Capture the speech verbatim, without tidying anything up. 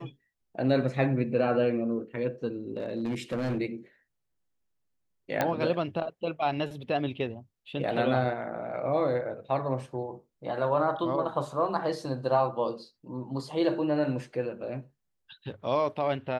انا اللي بتحجب بالدراع دايما، والحاجات ال- اللي مش تمام دي. هو يعني غالبا ده تلات ارباع الناس بتعمل كده، مش انت يعني انا لوحدك. اه الحوار ده مشهور. يعني لو انا طول ما انا اه. خسران احس ان الدراع بايظ، م- مستحيل اكون انا المشكله، فاهم؟ اه طبعا انت